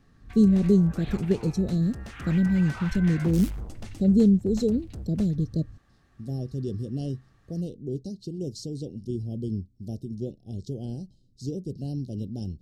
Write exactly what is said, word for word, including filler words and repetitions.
vì hòa bình và thịnh vượng ở châu Á vào năm hai nghìn không trăm mười bốn. Phóng viên Vũ Dũng có bài đề cập. Vào thời điểm hiện nay, quan hệ đối tác chiến lược sâu rộng vì hòa bình và thịnh vượng ở châu Á giữa Việt Nam và Nhật Bản